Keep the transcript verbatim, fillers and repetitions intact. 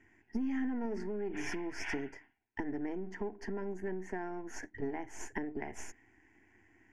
The animals were exhausted, and the men talked amongst themselves less and less.